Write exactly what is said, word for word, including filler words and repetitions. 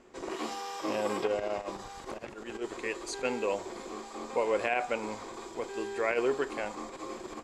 and um, I had to relubricate the spindle. What would happen with the dry lubricant